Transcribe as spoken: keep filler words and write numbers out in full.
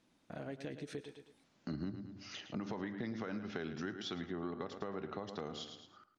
er rigtig, rigtig fedt. Mm-hmm. Og nu får vi ikke penge for at anbefale drip, så vi kan jo godt spørge, hvad det koster os.